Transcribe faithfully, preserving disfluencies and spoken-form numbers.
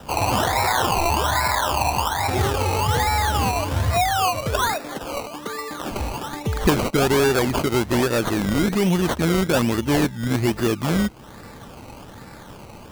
تذكار رئيس الوزراء جمهوری اسلامی در مورد بیهجابی